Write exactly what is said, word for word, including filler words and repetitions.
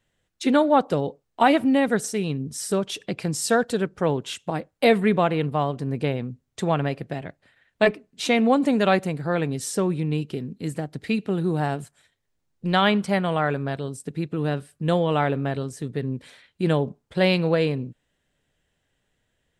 Do you know what, though? I have never seen such a concerted approach by everybody involved in the game to want to make it better. Like, Shane, one thing that I think hurling is so unique in is that the people who have nine, ten All-Ireland medals, the people who have no All-Ireland medals, who've been, you know, playing away in